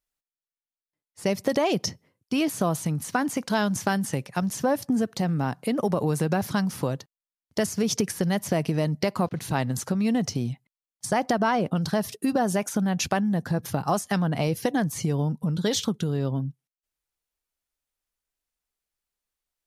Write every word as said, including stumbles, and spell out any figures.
Save the date! Deal Sourcing zwanzig dreiundzwanzig am zwölften September in Oberursel bei Frankfurt. Das wichtigste Netzwerkevent der Corporate Finance Community. Seid dabei und trefft über sechshundert spannende Köpfe aus M und A, Finanzierung und Restrukturierung.